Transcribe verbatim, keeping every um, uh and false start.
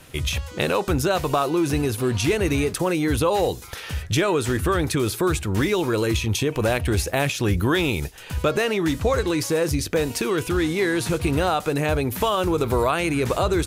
and opens up about losing his virginity at twenty years old. Joe is referring to his first real relationship with actress Ashley Greene, but then he reportedly says he spent two or three years hooking up and having fun with a variety of other